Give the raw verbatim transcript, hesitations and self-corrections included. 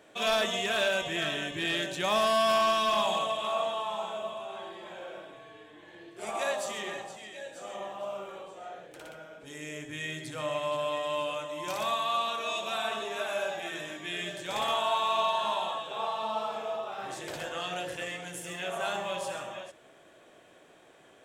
غیبی جان دیگه چی؟ بیبی جان یار و غیبی جان میشه کنار خیمه سینه زن باشم